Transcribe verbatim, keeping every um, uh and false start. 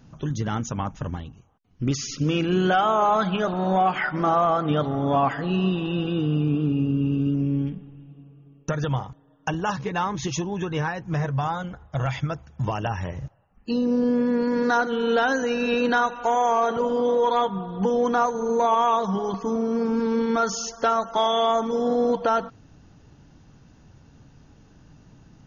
तुल जिनान समात फरमाएंगे। बिस्मिल्लाहिर्रहमानिर्रहीम। तर्जमा, अल्लाह के नाम से शुरू जो निहायत मेहरबान रहमत वाला है। इन्नल्लज़ीना क़ालू रब्बुनल्लाहु सुम्मा इस्तक़ामू